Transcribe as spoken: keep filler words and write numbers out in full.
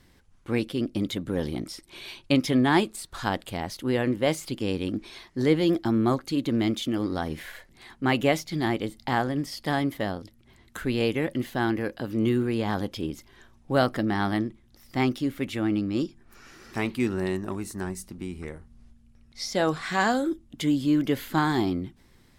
Breaking into Brilliance. In tonight's podcast, we are investigating living a multidimensional life. My guest tonight is Alan Steinfeld, creator and founder of New Realities. Welcome, Alan. Thank you for joining me. Thank you, Lynn. Always nice to be here. So how do you define